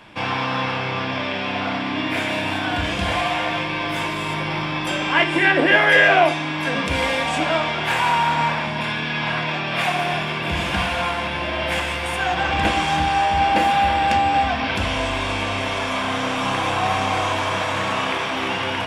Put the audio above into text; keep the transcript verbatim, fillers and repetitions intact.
I can't hear you!